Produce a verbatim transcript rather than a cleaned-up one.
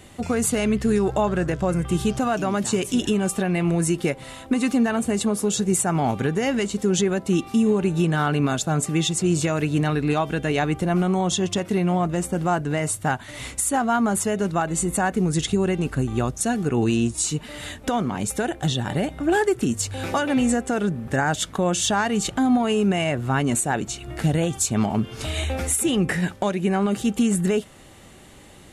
u kojoj se emituju obrade poznatih hitova domaće i inostrane muzike. Međutim, danas nećemo slušati samo obrade, već ćete uživati i u originalima. Šta vam se više sviđa, original ili obrada, javite nam na nula šest četiri nula dva nula dva dva nula nula. Sa vama sve do dvadeset sati muzički urednik Joca Grujić, ton majstor Žare Vladetić, organizator Draško Šarić, a moje ime je Vanja Savić. Krećemo. Sing, originalno hit iz dve